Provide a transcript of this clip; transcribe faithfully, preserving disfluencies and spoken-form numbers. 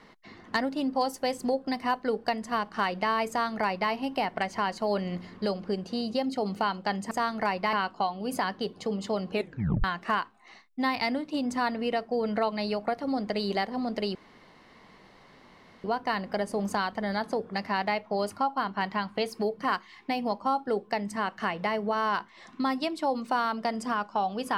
อนุทินโพสต์เฟซบุ๊กนะคะปลูกกัญชาขายได้สร้างรายได้ให้แก่ประชาชนลงพื้นที่เยี่ยมชมฟาร์มกัญชาสร้างรายได้ของวิสาหกิจชุมชนเพชรบุรีค่ะนายอนุทินชาญวีรกูลรองนายกรัฐมนตรีและรัฐมนตรีว่าการกระทรวงสาธารณสุขนะคะได้โพสต์ข้อความผ่านทาง Facebook ค่ะในหัวข้อปลูกกัญชาขายได้ว่ามาเยี่ยมชมฟาร์มกัญชาของวิสา